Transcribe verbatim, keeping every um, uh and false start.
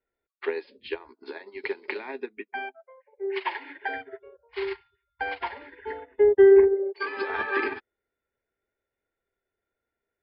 Press jump, then you can glide a bit. That is